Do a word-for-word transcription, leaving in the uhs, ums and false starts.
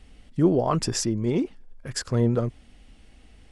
"You want to see me?" exclaimed Uncle